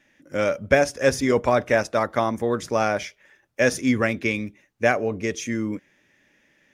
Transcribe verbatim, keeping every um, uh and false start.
uh, best.seopodcast.com forward slash SE ranking. That will get you